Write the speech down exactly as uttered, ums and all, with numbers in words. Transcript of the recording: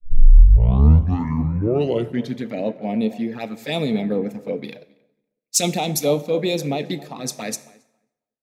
You're more likely to develop one if you have a family member with a phobia. Sometimes, though, phobias might be caused by